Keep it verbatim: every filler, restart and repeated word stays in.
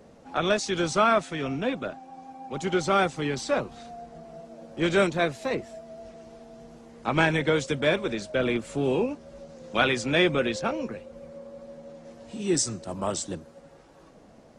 Unless you desire for your neighbor what you desire for yourself, you don't have faith. A man who goes to bed with his belly full while his neighbor is hungry. He isn't a Muslim.